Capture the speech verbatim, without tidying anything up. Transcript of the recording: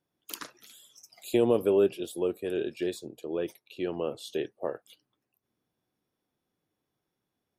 Keoma Village is located adjacent to Lake Keoma State Park.